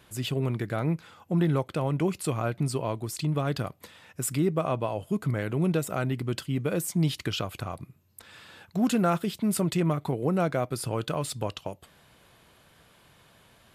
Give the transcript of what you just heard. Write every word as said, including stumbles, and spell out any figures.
Sicherungen gegangen, um den Lockdown durchzuhalten, so Augustin weiter. Es gebe aber auch Rückmeldungen, dass einige Betriebe es nicht geschafft haben. Gute Nachrichten zum Thema Corona gab es heute aus Bottrop.